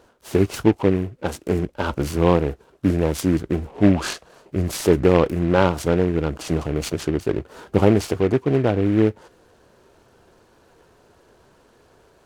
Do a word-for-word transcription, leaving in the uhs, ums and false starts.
فکر بکنیم از این ابزار بی‌نظیر، این هوش، این صدا، این مغز، من نمیدونم چی میخوایم اسمشو بذاریم، میخوایم استفاده کنیم برای